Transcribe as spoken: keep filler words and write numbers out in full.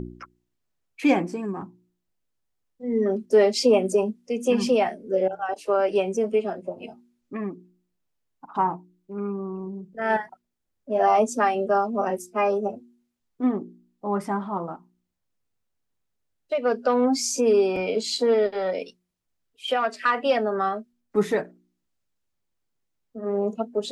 是眼镜吗？嗯，对，是眼镜。对近视眼的人来说，嗯、眼镜非常重要。嗯，好，嗯，那你来想一个，我来猜一下。嗯，我想好了。这个东西是需要插电的吗？不是。嗯，它不是